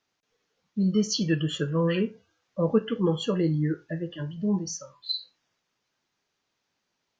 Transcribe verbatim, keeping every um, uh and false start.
Il décide de se venger en retournant sur les lieux avec un bidon d'essence.